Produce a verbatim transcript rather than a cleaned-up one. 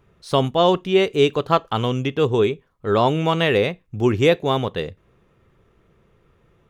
চম্পাৱতীয়ে এই কথাত আনন্দিত হৈ ৰং মনেৰে বুঢ়ীয়ে কোৱামতে